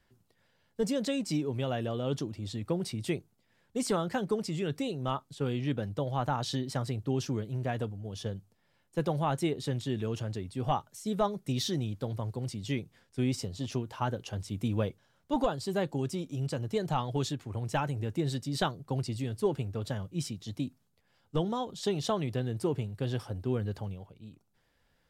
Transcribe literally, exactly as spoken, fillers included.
那今天这一集我们要来聊聊的主题是宫崎骏。你喜欢看宫崎骏的电影吗？作为日本动画大师，相信多数人应该都不陌生。在动画界甚至流传着一句话，西方迪士尼，东方宫崎骏，足以显示出他的传奇地位。不管是在国际影展的殿堂，或是普通家庭的电视机上，宫崎骏的作品都占有一席之地。龙猫、神隐少女等等作品更是很多人的童年回忆。